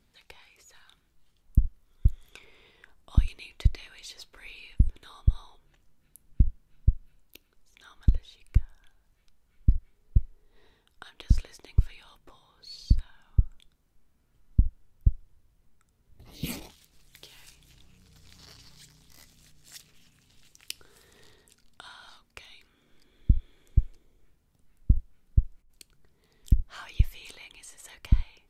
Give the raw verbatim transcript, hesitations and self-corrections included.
Okay, so all you need to do is just breathe normal, as normal as you can. I'm just listening for your pulse, so okay. Okay. How are you feeling? Is this okay?